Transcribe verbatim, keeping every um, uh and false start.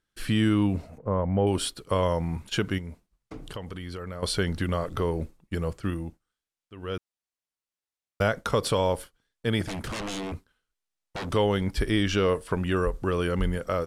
few, uh, most um, shipping companies are now saying do not go, you know, through the red. That cuts off anything coming, going to Asia from Europe, really. I mean, uh,